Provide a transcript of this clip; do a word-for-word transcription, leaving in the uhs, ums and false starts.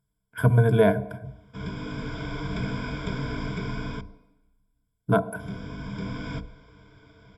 خمن اللاعب. لا.